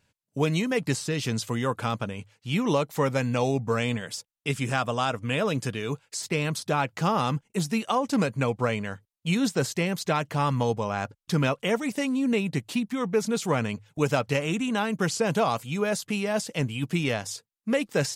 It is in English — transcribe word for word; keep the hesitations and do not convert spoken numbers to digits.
When you make decisions for your company, you look for the no-brainers. If you have a lot of mailing to do, Stamps dot com is the ultimate no-brainer. Use the Stamps dot com mobile app to mail everything you need to keep your business running with up to eighty-nine percent off U S P S and U P S. Make the